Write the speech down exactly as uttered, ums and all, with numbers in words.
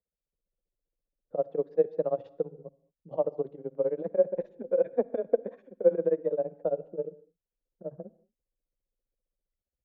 Kart yoksa hepsini açtım mı? Barzo gibi böyle. Öyle de gelen kartları. Aha.